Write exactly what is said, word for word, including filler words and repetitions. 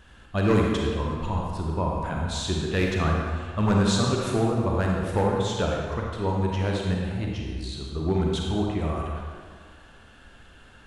I loitered on the path to the bathhouse in the daytime, and when the sun had fallen behind the forest, I crept along the jasmine hedges of the woman's courtyard.